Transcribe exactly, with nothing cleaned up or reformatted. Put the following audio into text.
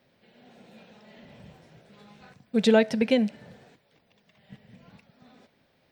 Would you like to begin?